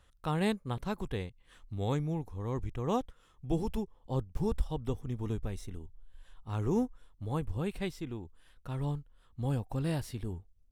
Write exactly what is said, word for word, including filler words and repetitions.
Current নাথাকোতে মই মোৰ ঘৰৰ ভিতৰত বহুতো অদ্ভুত শব্দ শুনিবলৈ পাইছিলোঁ আৰু মই ভয় খাইছিলোঁ কাৰণ মই অকলে আছিলোঁ।